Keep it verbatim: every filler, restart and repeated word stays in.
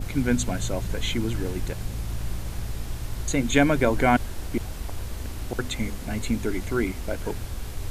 convince myself that she was really dead. Saint Gemma Galgani, fourteenth, nineteen thirty-three, by Pope